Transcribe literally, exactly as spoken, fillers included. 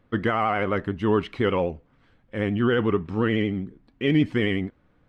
a guy like a George Kittle, and you're able to bring anything